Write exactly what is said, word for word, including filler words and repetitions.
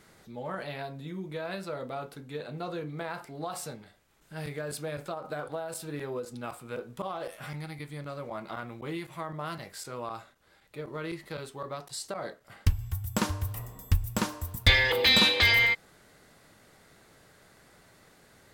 more, and you guys are about to get another math lesson. You guys may have thought that last video was enough of it, but I'm gonna give you another one on wave harmonics. So uh, get ready, because we're about to start.